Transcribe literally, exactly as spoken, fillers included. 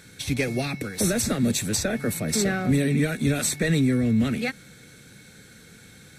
to get Whoppers. Well, that's not much of a sacrifice. No. I mean, you're not, you're not spending your own money. Yeah.